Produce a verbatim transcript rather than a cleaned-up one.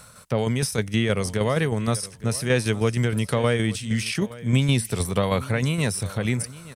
того места, где я разговариваю. У нас на связи Владимир Николаевич Ющук, министр здравоохранения Сахалинской